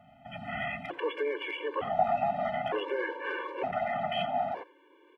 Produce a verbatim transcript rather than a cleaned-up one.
Просто нет, чуть не подожди.